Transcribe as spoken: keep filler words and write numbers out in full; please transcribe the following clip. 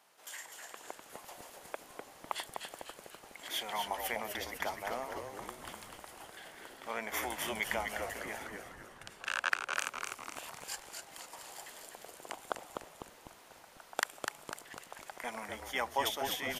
Se no, ma fαίνονται στην κάμερα. Τώρα είναι full zoom η κάμερα, παιδιά. Κανονική απόσταση